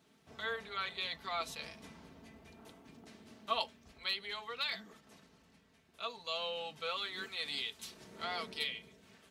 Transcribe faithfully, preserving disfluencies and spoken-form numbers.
Where do I get across at? Oh, maybe over there. Hello, Bill, you're an idiot. Okay.